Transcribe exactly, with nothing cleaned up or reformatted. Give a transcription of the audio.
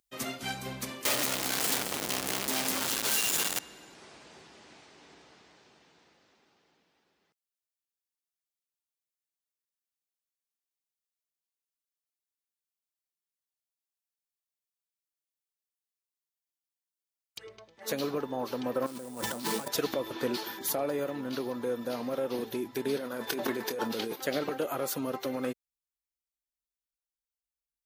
செங்கல்பட்டு மாவட்டம் மதுராந்தகம் வட்டம் அச்சிறுப்பாக்கத்தில் சாலையோரம் நின்று கொண்டிருந்த அமரர் ஊர்தி திடீரென தீப்பிடித்து இருந்தது. செங்கல்பட்டு அரசு மருத்துவமனை